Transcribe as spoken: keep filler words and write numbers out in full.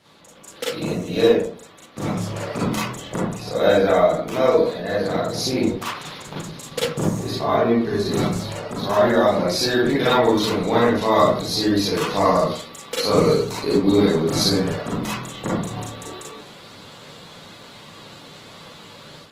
Yeah, yeah. So as y'all know, and as y'all can see, it's all new positions. So right here on the series, you can number between one and five, the series said five. So it would with the center.